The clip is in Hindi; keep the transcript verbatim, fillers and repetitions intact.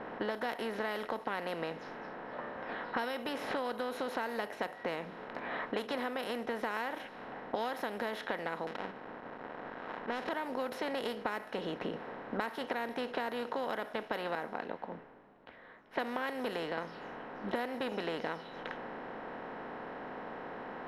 लगा इज़राइल को पाने में। हमें भी सौ दो सौ साल लग सकते हैं, लेकिन हमें इंतज़ार और संघर्ष करना होगा। नाथूराम गोडसे ने एक बात कही थी बाकी क्रांतिकारियों को और अपने परिवार वालों को, सम्मान मिलेगा, धन भी मिलेगा,